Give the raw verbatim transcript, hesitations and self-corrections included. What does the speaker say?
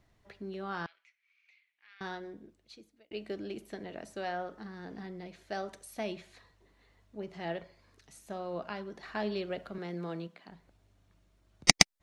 helping you out. Um, she's a very good listener as well, and, and I felt safe with her. So I would highly recommend Monica.